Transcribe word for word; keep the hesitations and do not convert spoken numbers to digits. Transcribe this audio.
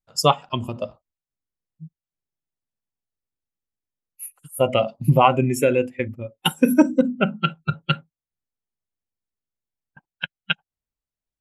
صح أم خطأ؟ خطأ، بعض النساء لا تحبها.